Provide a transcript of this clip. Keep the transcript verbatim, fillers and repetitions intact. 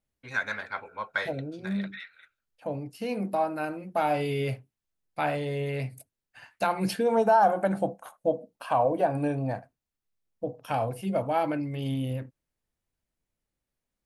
มีถามได้ไหมครับผมว่าไปฉงที่ไหนอะไรยังไงฉงชิ่งตอนนั้นไปไปจำชื่อไม่ได้มันเป็นหุบหุบเขาอย่างหนึ่งอ่ะหุบเขาที่แบบว่ามันมี